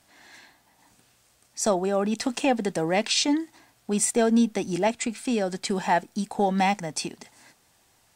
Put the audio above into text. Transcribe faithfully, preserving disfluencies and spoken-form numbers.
So we already took care of the direction. We still need the electric field to have equal magnitude.